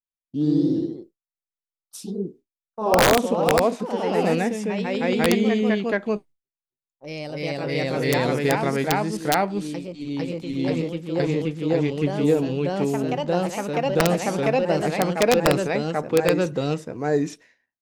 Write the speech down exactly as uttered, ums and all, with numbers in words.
E sim, posso, posso, claro, né? Aí, aí, aí, o que acontece? Ela veio através, ela veio através dos escravos e a gente via, a gente via, a gente via muito dança, achava que era dança, achava que era dança, achava que era dança, né? Capoeira era dança, mas